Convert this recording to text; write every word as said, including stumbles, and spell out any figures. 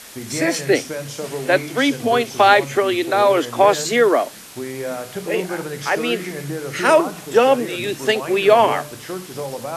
insisting that three point five trillion dollars costs zero. We uh, took a little bit of an excursion I mean, and did a how dumb do you think we are? The church is all about.